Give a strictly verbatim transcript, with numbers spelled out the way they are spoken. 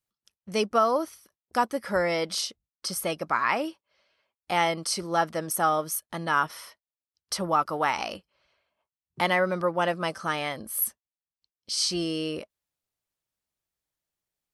they both got the courage to say goodbye and to love themselves enough to walk away. And I remember one of my clients, she